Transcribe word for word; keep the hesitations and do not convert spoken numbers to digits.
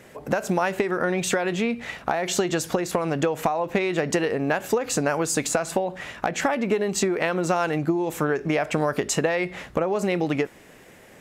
That's my favorite earning strategy. I actually just placed one on the Do Follow page. I did it in Netflix and that was successful. I tried to get into Amazon and Google for the aftermarket today, but I wasn't able to get